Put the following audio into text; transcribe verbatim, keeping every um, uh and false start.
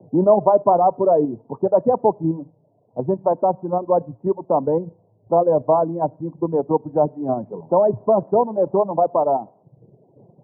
E não vai parar por aí, porque daqui a pouquinho a gente vai estar assinando o aditivo também para levar a linha cinco do metrô para o Jardim Ângela. Então a expansão no metrô não vai parar.